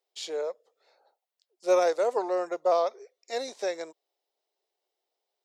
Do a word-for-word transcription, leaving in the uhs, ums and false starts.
that I've ever learned about anything in